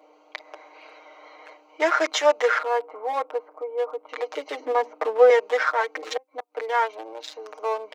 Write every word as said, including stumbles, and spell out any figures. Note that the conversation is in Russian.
Я хочу отдыхать в отпуск уехать, улететь из Москвы, отдыхать, лежать на пляже, на шезлонге,